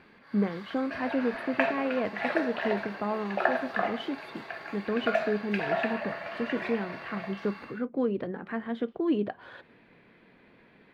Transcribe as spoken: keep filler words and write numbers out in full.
男生他就是粗枝大叶的，他就是可以去包容做出很多事情，那都是出于他男生的本来就是这样的，他还是不是故意的，哪怕他是故意的。